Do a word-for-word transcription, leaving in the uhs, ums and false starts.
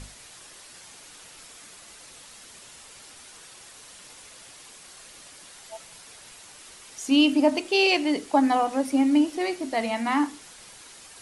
Sí, fíjate que de cuando recién me hice vegetariana